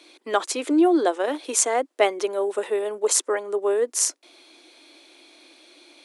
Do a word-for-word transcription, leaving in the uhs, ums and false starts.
"Not even your lover?" he said, bending over her and whispering the words.